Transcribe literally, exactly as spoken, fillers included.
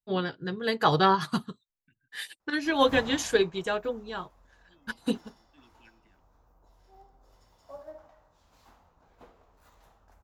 我能能不能搞到？但是我感觉水比较重要。嗯，我同意这个观点。